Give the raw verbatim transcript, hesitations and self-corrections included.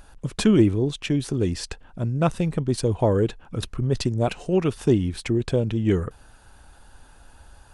Of two evils, choose the least, and nothing can be so horrid as permitting that horde of thieves to return to Europe.